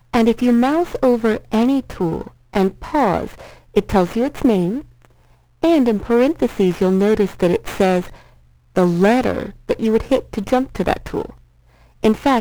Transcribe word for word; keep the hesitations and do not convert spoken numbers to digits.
And if you mouse over any tool and pause, it tells you its name, and in parentheses you'll notice that it says the letter that you would hit to jump to that tool. In fact,